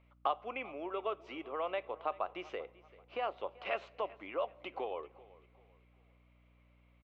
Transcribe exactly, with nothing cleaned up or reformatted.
আপুনি মোৰ লগত যি ধৰণে কথা পাতিছে সেয়া যথেষ্ট বিৰক্তিকৰ